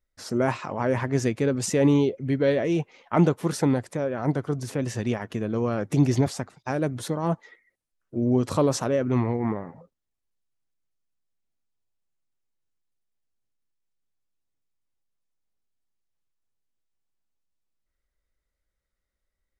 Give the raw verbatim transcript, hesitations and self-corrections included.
سلاح أو أي حاجة زي كده، بس يعني بيبقى إيه، عندك فرصة إنك ت عندك ردة فعل سريعة كده، اللي هو تنجز نفسك في حالك بسرعة وتخلّص عليه قبل ما هو ما